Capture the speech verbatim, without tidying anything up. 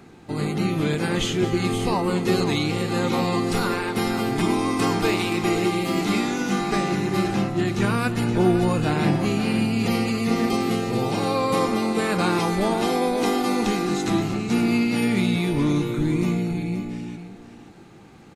We knew when I should be falling till the end of all time. Ooh, baby, you, baby, you got what I need. All that I want is to hear you agree.